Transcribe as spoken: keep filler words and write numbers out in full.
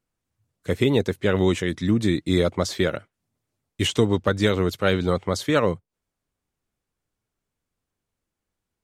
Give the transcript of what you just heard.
Кофейня — это в первую очередь люди и атмосфера. И чтобы поддерживать правильную атмосферу,